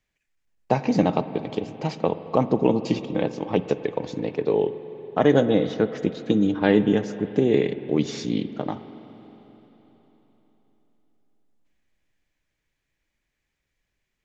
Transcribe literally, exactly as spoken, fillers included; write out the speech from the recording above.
だけじゃなかったような気がする。確か他のところの知識のやつも入っちゃってるかもしれないけど、あれがね、比較的手に入りやすくて美味しいかな。